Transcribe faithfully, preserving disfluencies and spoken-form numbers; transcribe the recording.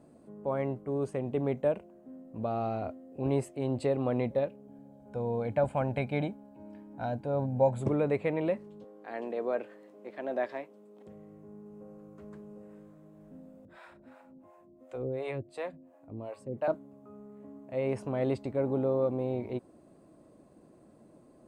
Point two centimetre বা উনিশ ইঞ্চের monitor. তো এটাও ফনটেকেরই। তো বক্সগুলো দেখে নিলে, অ্যান্ড এবার এখানে দেখায়। তো এই হচ্ছে আমার সেট আপ। এই স্মাইলি স্টিকারগুলো আমি এই